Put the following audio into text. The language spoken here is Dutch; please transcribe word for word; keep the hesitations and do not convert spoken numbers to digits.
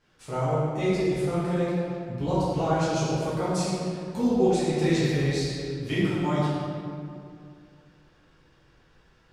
Vrouwen eten in Frankrijk, bladblazers op vakantie, koelboxen in T C V's, winkelmandje.